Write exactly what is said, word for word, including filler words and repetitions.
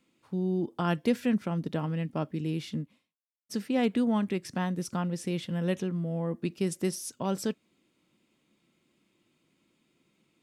who are different from the dominant population. Sophia, I do want to expand this conversation a little more because this also